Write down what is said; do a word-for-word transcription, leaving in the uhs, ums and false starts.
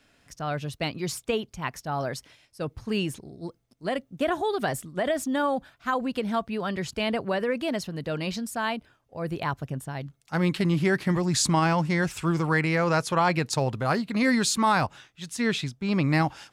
dollars are spent, your state tax dollars. So please let it, get a hold of us. Let us know how we can help you understand it, whether, again, it's from the donation side or the applicant side. I mean, can you hear Kimberly smile here through the radio? That's what I get told about. You can hear your smile. You should see her. She's beaming. Now,